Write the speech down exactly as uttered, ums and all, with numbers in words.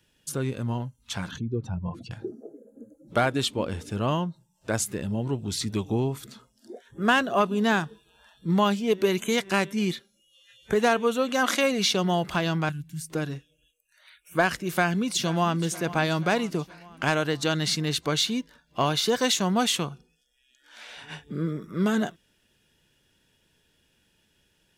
دستای امام چرخید و طواف کرد. بعدش با احترام دست امام رو بوسید و گفت من آبینم، ماهی برکه قدیر. پدر بزرگم خیلی شما و پیامبر رو دوست داره. وقتی فهمید شما هم مثل پیامبرید و قرار جانشینش باشید عاشق شما شد. من